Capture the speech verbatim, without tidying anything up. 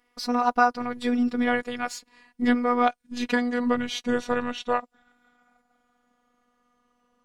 そのアパートの住人とみられています。現場は事件現場に指定されました。